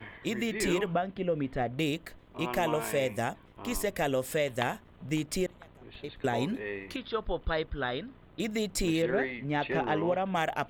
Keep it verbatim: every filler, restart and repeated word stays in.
Idhi tir bang' kilomita adek, ikalo fedha, kisekalo fedha, dhi tir pipeline, kichopo pipeline, idhi tir nyaka alwora mar